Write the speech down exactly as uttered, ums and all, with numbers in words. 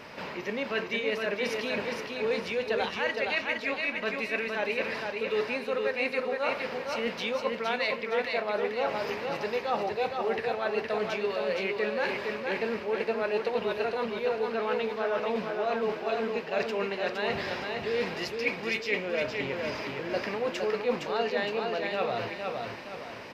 इतनी भद्दी है सर्विस की, कोई जियो चला हर जगह पे जियो की भद्दी सर्विस आ रही है। तो दो तीन सौ रुपए कहीं से होगा, जियो का प्लान एक्टिवेट करवा लूंगा, जितने का होगा पोर्ट करवा लेता हूँ जियो एयरटेल में, एयरटेल में पोर्ट करवा लेता हूँ। दूसरा काम ये वो करवाने के बाद आता हूँ बुआ लोग उनके घर छोड़ने जाना है, जो एक डिस्ट्रिक्ट पूरी चेंज हो जाती है। लखनऊ छोड़ के माल जाएंगे मलिहाबाद।